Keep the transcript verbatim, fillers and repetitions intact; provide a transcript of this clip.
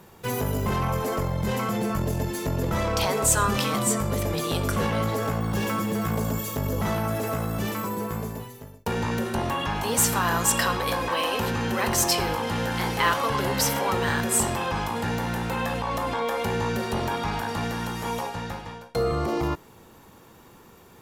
ten song kits with MIDI included. These files come in WAV, Rex two, and Apple Loops formats.